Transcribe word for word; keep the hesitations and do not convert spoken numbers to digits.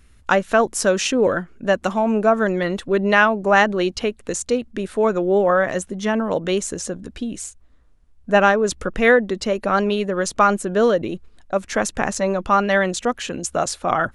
I felt so sure that the home government would now gladly take the state before the war as the general basis of the peace, that I was prepared to take on me the responsibility of trespassing upon their instructions thus far.